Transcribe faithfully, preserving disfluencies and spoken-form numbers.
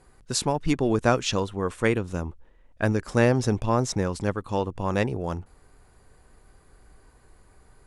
The small people without shells were afraid of them, and the clams and pond snails never called upon anyone.